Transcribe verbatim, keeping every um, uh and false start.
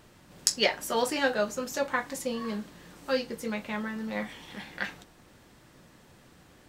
yeah, so we'll see how it goes. I'm still practicing, and oh, you can see my camera in the mirror.